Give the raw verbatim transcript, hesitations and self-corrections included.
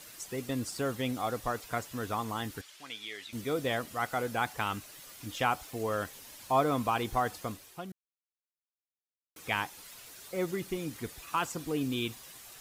They've been serving auto parts customers online for twenty years. You can go there, rock auto dot com, and shop for auto and body parts from hundreds. Got everything you could possibly need.